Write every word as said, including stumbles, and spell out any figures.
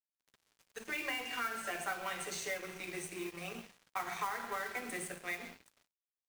The three main concepts I wanted to share with you this evening are hard work and discipline,